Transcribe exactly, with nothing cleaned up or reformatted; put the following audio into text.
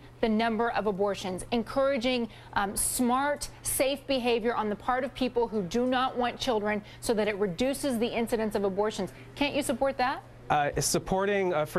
the number of abortions, encouraging um, smart, safe behavior on the part of people who do not want children so that it reduces the incidence of abortions. Can't you support that? Uh, supporting uh, for